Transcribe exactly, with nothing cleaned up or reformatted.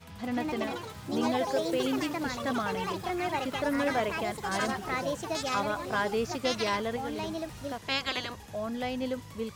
ഉദാഹരണത്തിന്, നിങ്ങൾക്ക് പെയിന്റിംഗ് ഇഷ്ടമാണെങ്കിൽ ചിത്രങ്ങൾ വരയ്ക്കാൻ ആരംഭിക്കുക. അവ പ്രാദേശിക ഗ്യാലറികളിലും കഫേകളിലും ഓൺലൈനിലും വിൽക്കുക.